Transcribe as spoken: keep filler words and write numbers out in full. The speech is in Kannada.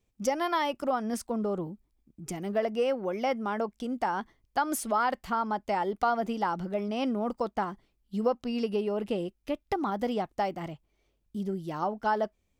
ಜನನಾಯಕ್ರು ಅನ್ನಿಸ್ಕೊಂಡೋರು ಜನಗಳ್ಗೆ ಒಳ್ಳೇದ್ ಮಾಡೋಕ್ಕಿಂತ ತಮ್ ಸ್ವಾರ್ಥ ಮತ್ತೆ ಅಲ್ಪಾವಧಿ ಲಾಭಗಳ್ನೇ ನೋಡ್ಕೊತಾ ಯುವ ಪೀಳಿಗೆಯೋರ್ಗೆ ಕೆಟ್ಟ ಮಾದರಿಯಾಗ್ತಾ ಇದಾರೆ. ಇದು ಯಾವ್ ಕಾಲಕ್